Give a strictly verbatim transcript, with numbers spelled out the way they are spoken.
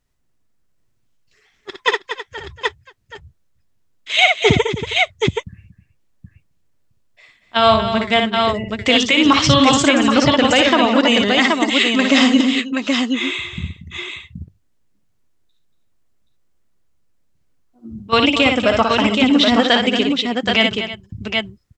اه بجد. تلتين محصول مصر من النكت البايخة موجودة هنا. بجد بجد. بقول لك ايه، هتبقى تحفة، هنديك مشاهدات قد كده بجد بجد.